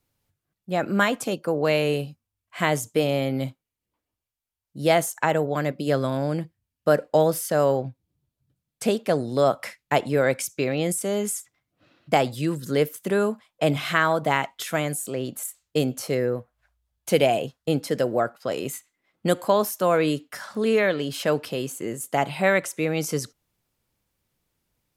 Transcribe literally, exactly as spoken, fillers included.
Yeah, my takeaway has been, yes, I don't want to be alone, but also take a look at your experiences that you've lived through and how that translates into today, into the workplace. Nicole's story clearly showcases that her experiences